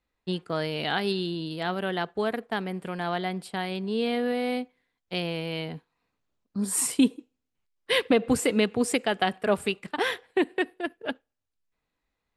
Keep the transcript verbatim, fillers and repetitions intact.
Pánico de, ay, abro la puerta, me entra una avalancha de nieve, eh, sí, me puse me puse catastrófica.